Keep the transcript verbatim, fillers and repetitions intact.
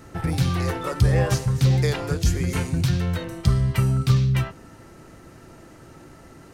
Be in the nest, in the tree.